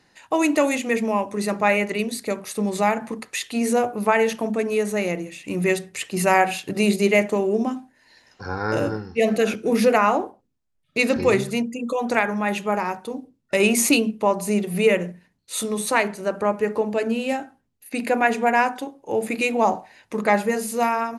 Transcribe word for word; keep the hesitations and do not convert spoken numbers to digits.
Ou então ires mesmo, ao, por exemplo, à eDreams, que é o que costumo usar, porque pesquisa várias companhias aéreas. Em vez de pesquisar, diz direto a uma, Ah, tentas o geral e depois sim. de te encontrar o mais barato, aí sim podes ir ver se no site da própria companhia fica mais barato ou fica igual. Porque às vezes há.